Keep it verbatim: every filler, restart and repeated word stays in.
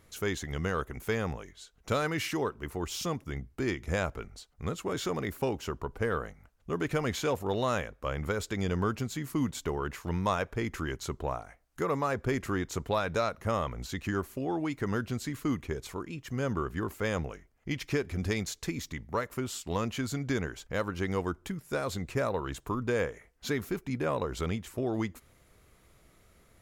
facing American families. Time is short before something big happens, and that's why so many folks are preparing. They're becoming self-reliant by investing in emergency food storage from My Patriot Supply. Go to my patriot supply dot com and secure four-week emergency food kits for each member of your family. Each kit contains tasty breakfasts, lunches, and dinners, averaging over two thousand calories per day. Save fifty dollars on each four-week